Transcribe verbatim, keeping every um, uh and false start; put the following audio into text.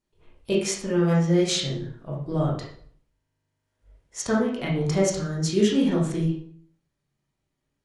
Extravasation of blood. Stomach and intestines usually healthy.